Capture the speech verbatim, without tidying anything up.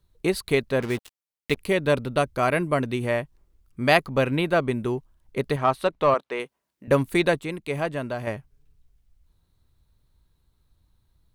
ਇਸ ਖੇਤਰ ਵਿੱਚ ਤਿੱਖੇ ਦਰਦ ਦਾ ਕਾਰਨ ਬਣਦੀ ਹੈ, ਮੈਕਬਰਨੀ ਦਾ ਬਿੰਦੂ, ਇਤਿਹਾਸਕ ਤੌਰ 'ਤੇ ਡੰਫੀ ਦਾ ਚਿੰਨ੍ਹ ਕਿਹਾ ਜਾਂਦਾ ਹੈ।